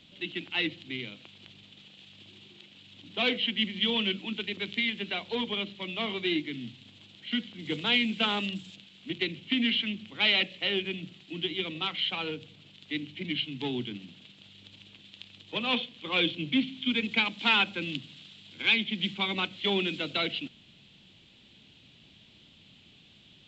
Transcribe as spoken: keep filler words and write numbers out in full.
Eid mehr. Deutsche Divisionen unter dem Befehl des Eroberers von Norwegen schützen gemeinsam mit den finnischen Freiheitshelden unter ihrem Marschall den finnischen Boden. Von Ostpreußen bis zu den Karpaten reichen die Formationen der deutschen